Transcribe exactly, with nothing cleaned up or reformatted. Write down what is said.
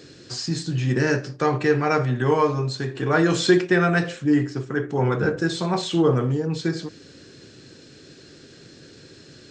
assisto direto, tal, que é maravilhosa, não sei o que lá, e eu sei que tem na Netflix. Eu falei, pô, mas deve ter só na sua, na minha, não sei se